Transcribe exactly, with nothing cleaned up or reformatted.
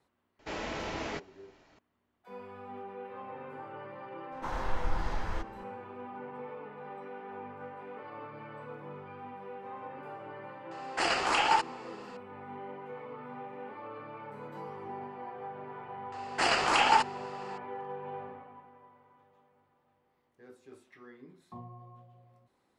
That's just strings.